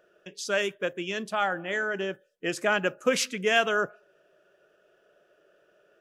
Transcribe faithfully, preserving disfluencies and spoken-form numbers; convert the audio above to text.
sake that the entire narrative is kind of pushed together